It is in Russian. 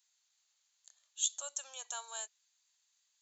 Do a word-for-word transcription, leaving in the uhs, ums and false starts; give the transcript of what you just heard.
что ты мне там это